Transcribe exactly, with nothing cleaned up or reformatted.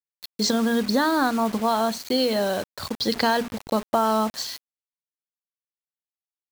J'aimerais bien un endroit assez euh, tropical, pourquoi pas